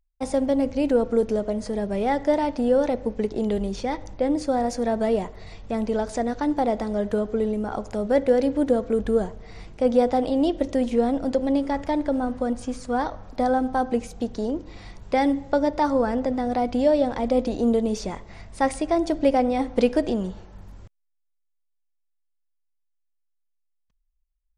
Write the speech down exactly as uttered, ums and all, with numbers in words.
S M P Negeri dua puluh delapan Surabaya ke Radio Republik Indonesia dan Suara Surabaya yang dilaksanakan pada tanggal dua puluh lima Oktober dua ribu dua puluh dua. Kegiatan ini bertujuan untuk meningkatkan kemampuan siswa dalam public speaking dan pengetahuan tentang radio yang ada di Indonesia. Saksikan cuplikannya berikut ini.